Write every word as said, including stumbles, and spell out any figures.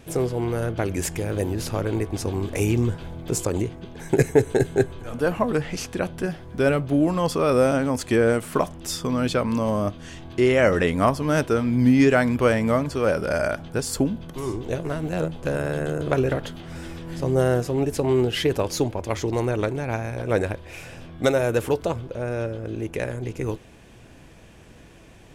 Sånn som belgiske venues har en liten sånn aim bestandig. Ja, det har du helt rett i. Der jeg bor nå så er det ganske flatt, så når det kommer noen erlinger, som det heter, mye regn på en gang, så er det, det er sump. Mm, ja, nei, det er det. Det er veldig rart. Sånn, sånn litt sånn skitete, sumpete versjon av Nederland der landet her. Men det er flott da, like, like godt.